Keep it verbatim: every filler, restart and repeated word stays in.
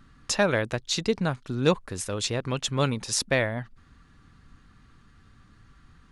tell her that she did not look as though she had much money to spare.